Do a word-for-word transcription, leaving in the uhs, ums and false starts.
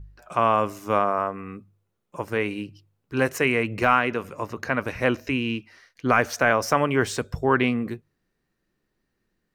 of um, of a, let's say, a guide of, of a kind of a healthy lifestyle, someone you're supporting